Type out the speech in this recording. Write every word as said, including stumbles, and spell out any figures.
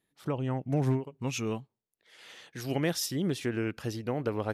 Florian, bonjour. Bonjour. Je vous remercie, Monsieur le Président, d'avoir